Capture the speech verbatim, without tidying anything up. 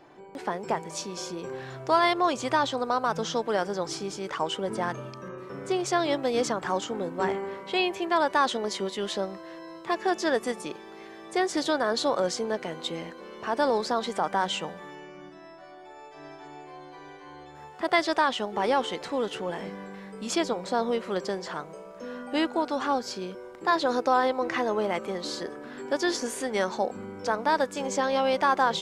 反感的气息。哆啦 A 梦以及大雄的妈妈都受不了这种气息，逃出了家里。静香原本也想逃出门外，却因听到了大雄的求救声，她克制了自己，坚持住难受恶心的感觉，爬到楼上去找大雄。她带着大雄把药水吐了出来，一切总算恢复了正常。由于过度好奇，大雄和哆啦 A 梦看了未来电视，得知十四年后，长大的静香要为大大雄